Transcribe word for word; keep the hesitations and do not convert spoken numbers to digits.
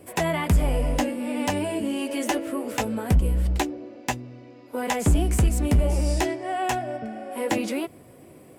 that I take is the proof of my gift. What I seek seeks me, babe. Every dream